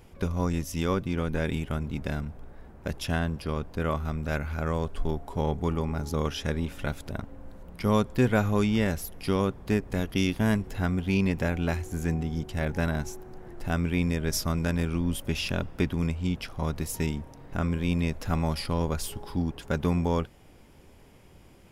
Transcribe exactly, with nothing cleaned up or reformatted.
دههای زیادی را در ایران دیدم و چند جاده را هم در هرات و کابل و مزار شریف رفتم. جاده رهایی است. جاده دقیقاً تمرین در لحظه زندگی کردن است. تمرین رساندن روز به شب بدون هیچ حادثه‌ای. تمرین تماشا و سکوت و دنبال